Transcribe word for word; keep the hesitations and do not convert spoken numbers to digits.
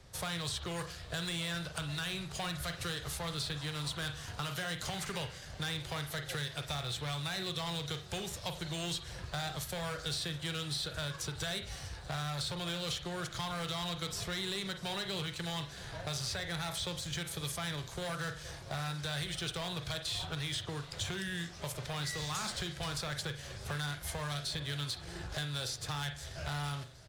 Final score in the end, a nine point victory for the St Eunan's men, and a very comfortable nine point victory at that as well. Niall O'Donnell got both of the goals uh, for uh, St Eunan's uh, today. Uh, some of the other scores: Conor O'Donnell got three. Lee McMonigal, who came on as a second half substitute for the final quarter, and uh, he was just on the pitch and he scored two of the points, the last two points actually for, for uh, St Eunan's in this tie. Um,